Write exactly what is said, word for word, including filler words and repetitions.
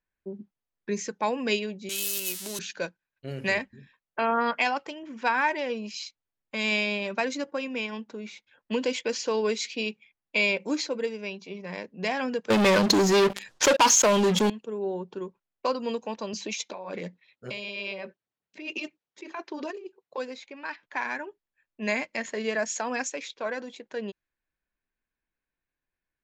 o principal meio de busca, né. Uhum. Hã, ela tem várias eh, vários depoimentos, muitas pessoas que, eh, os sobreviventes, né, deram depoimentos e foi passando de um para o outro, todo mundo contando sua história. Hã. Eh, fi e fica tudo ali, coisas que marcaram, né, essa geração, essa história do Titanic.